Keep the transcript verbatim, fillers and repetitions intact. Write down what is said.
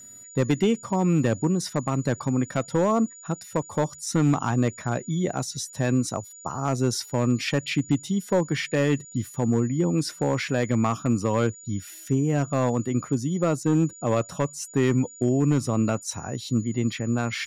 Der B D C O M, der Bundesverband der Kommunikatoren, hat vor kurzem eine K I-Assistenz auf Basis von ChatGPT vorgestellt, die Formulierungsvorschläge machen soll, die fairer und inklusiver sind, aber trotzdem ohne Sonderzeichen wie den Gender